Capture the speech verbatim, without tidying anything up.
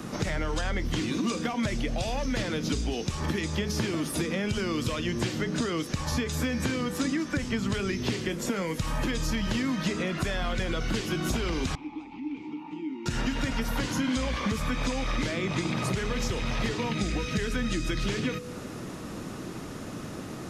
Panoramic view, look, I'll make it all manageable. Pick and choose, sit and lose, all you different crews, chicks and dudes who you think is really kicking tunes. Picture you getting down in a picture tube. You think it's fictional, mystical, maybe spiritual. Hero who appears in you to clear your